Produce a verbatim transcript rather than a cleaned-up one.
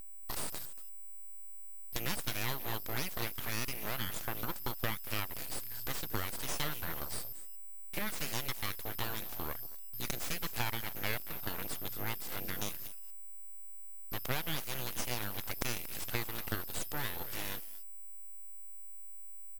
In this video, we'll briefly creating runners from multiple point cavities. This applies to sound models. Here's the end effect we're going for. You can see the pattern of layered components with ribs underneath. The primary inlet here with the gate is paving a curved sprawl, and